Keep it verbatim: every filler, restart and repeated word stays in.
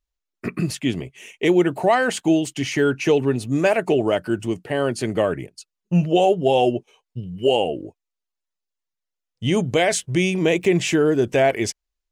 excuse me, it would require schools to share children's medical records with parents and guardians. Whoa, whoa, whoa. You best be making sure that that is